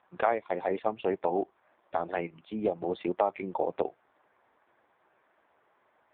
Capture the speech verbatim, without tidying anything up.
街係喺深水埗，但係唔知有冇小巴經嗰度。